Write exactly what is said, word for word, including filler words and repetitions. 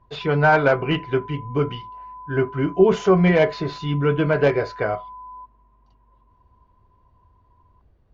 national abrite le pic Boby, le plus haut sommet accessible de Madagascar.